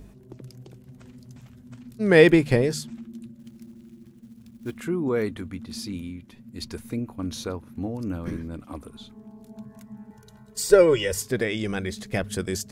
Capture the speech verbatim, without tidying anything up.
Maybe case. The true way to be deceived is to think oneself more knowing than others. So yesterday you managed to capture this